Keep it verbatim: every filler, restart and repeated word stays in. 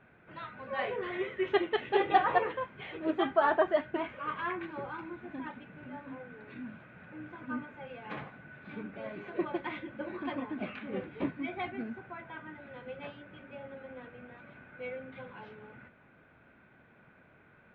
Busog pa ata si Ernest. Ah, ano, ang masasabi ko lang, ano, kung saan ka masaya, siyempre, supportahan, doon ka na. Hindi, siyempre, supportahan ka naman namin, naiintindihan naman namin na meron kang ano,